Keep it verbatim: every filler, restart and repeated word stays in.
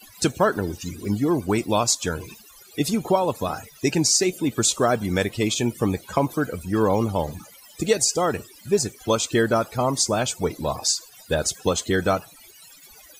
to partner with you in your weight loss journey. If you qualify, they can safely prescribe you medication from the comfort of your own home. To get started, visit plushcare.com slash weight loss. That's plushcare.